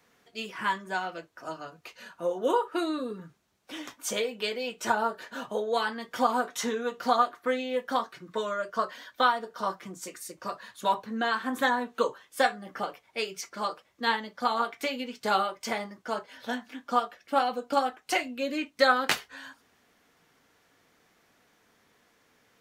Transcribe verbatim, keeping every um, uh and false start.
The hands of a clock, oh woohoo! Tickety tock, one o'clock, two o'clock, three o'clock and four o'clock, five o'clock and six o'clock. Swapping my hands now, go. Seven o'clock, eight o'clock, nine o'clock, tickety tock, ten o'clock, eleven o'clock, twelve o'clock, tickety tock.